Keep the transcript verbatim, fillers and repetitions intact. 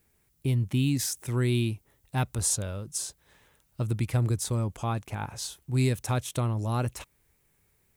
in these three episodes of the Become Good Soil podcast. We have touched on a lot of t-